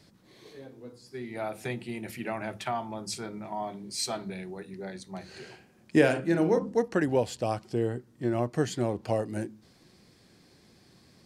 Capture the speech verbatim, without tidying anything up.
And what's the uh, thinking if you don't have Tomlinson on Sunday, what you guys might do? Yeah, you know, we're, we're pretty well stocked there. You know, our personnel department,